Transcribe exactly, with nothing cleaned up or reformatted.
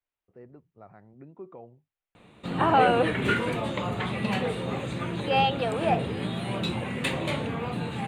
Tiên Đức là thằng đứng cuối cùng. Ừ. Gan dữ vậy.